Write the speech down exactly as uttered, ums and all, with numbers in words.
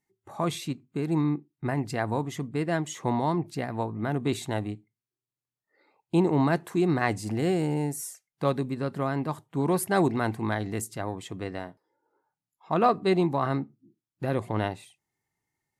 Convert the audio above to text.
پاشید بریم من جوابشو بدم، شما هم جواب منو بشنوید. این اومد توی مجلس داد و بیداد راه انداخت، درست نبود من تو مجلس جوابشو بدم. حالا بریم با هم در خونش.